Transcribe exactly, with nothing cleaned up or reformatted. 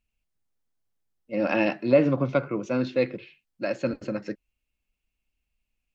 يعني أنا لازم اكون فاكره بس انا مش فاكر. لا استنى استنى افتكر.